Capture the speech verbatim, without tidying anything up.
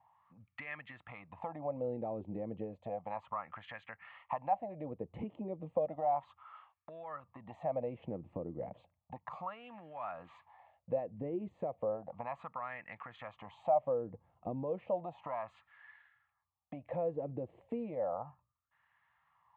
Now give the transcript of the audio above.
damages paid, the thirty-one million dollars in damages to Vanessa Bryant and Chris Chester, had nothing to do with the taking of the photographs or the dissemination of the photographs. The claim was that they suffered, Vanessa Bryant and Chris Chester suffered emotional distress because of the fear